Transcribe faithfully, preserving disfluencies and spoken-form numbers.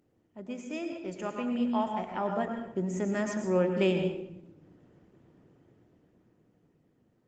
This scene is dropping me off at Albert Bincimus Road Lane.